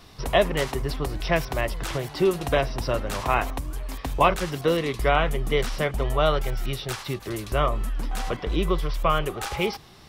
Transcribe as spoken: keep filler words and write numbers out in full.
It's evident that this was a chess match between two of the best in Southern Ohio. Waterford's ability to drive and dish served them well against Eastern's two three zone, but the Eagles responded with pace